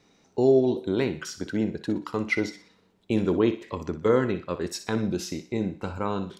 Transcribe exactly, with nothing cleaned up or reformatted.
all links between the two countries in the wake of the burning of its embassy in Tehran